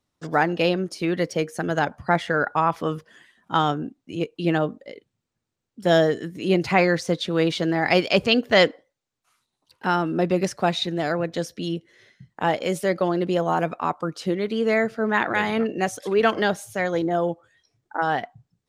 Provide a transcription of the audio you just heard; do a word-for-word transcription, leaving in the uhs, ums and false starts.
run game too, to take some of that pressure off of, um, you, you know, the, the entire situation there. I, I think that um, my biggest question there would just be, uh, is there going to be a lot of opportunity there for Matt Ryan? We don't necessarily know uh,